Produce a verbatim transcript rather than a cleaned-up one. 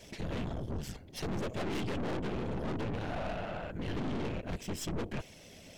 éclairé en rose. Ça nous a permis également de rendre la mairie accessible aux personnes.